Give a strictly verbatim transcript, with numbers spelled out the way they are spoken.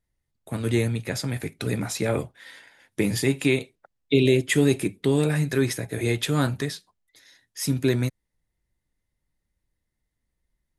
Cuando llegué a mi casa me afectó demasiado. Pensé que el hecho de que todas las entrevistas que había hecho antes simplemente